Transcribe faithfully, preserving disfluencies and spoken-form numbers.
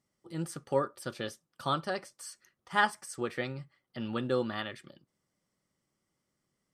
in support such as contexts, task switching, and window management.